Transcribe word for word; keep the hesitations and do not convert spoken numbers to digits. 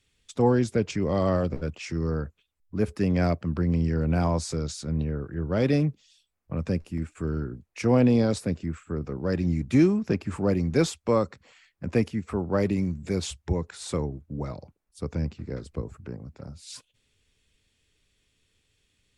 stories that you are, that you're lifting up and bringing your analysis and your, your writing. I want to thank you for joining us. Thank you for the writing you do. Thank you for writing this book. And thank you for writing this book so well. So thank you guys both for being with us.